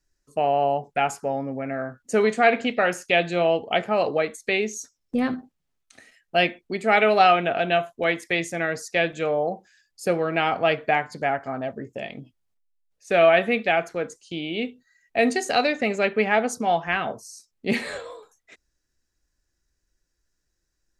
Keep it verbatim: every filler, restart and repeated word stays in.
fall, basketball in the winter. So we try to keep our schedule, I call it white space. Yeah. Like we try to allow en- enough white space in our schedule so we're not like back to back on everything. So I think that's what's key. And just other things like we have a small house, you know.